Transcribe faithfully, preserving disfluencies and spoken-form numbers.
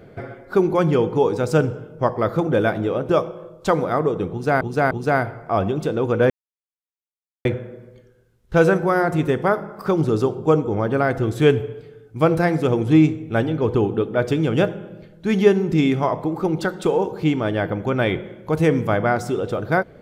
không có nhiều cơ hội ra sân hoặc là không để lại nhiều ấn tượng trong áo đội tuyển quốc gia quốc gia quốc gia ở những trận đấu gần đây. Thời gian qua thì thầy Park không sử dụng quân của Hoàng Gia Lai thường xuyên. Văn Thanh rồi Hồng Duy là những cầu thủ được đá chính nhiều nhất. Tuy nhiên thì họ cũng không chắc chỗ khi mà nhà cầm quân này có thêm vài ba sự lựa chọn khác.